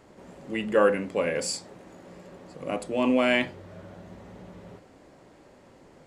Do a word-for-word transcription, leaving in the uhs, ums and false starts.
weed guard in place. So that's one way.